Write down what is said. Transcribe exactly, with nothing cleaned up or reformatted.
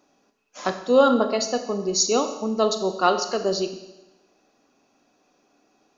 Actua amb aquesta condició un dels vocals que designa.